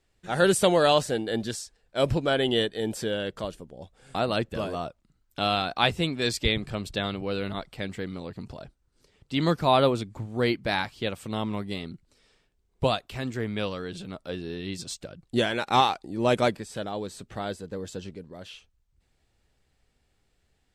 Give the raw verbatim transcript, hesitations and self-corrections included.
I heard it somewhere else and, and just implementing it into college football. I like that but, a lot. Uh, I think this game comes down to whether or not Kentre Miller can play. DeMercado was a great back. He had a phenomenal game. But Kentre Miller is an, uh, he's a stud. Yeah, and I, like like I said, I was surprised that there was such a good rush.